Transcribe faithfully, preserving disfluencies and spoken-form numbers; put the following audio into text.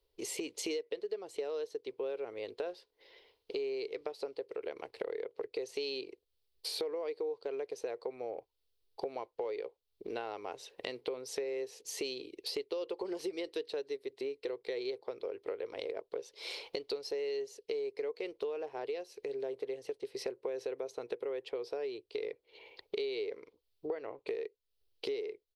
Y si, si dependes demasiado de ese tipo de herramientas, eh, es bastante problema, creo yo, porque si solo hay que buscar la que sea como, como apoyo, nada más. Entonces, si, si todo tu conocimiento es ChatGPT, creo que ahí es cuando el problema llega, pues. Entonces, eh, creo que en todas las áreas eh, la inteligencia artificial puede ser bastante provechosa y que, eh, bueno, que, que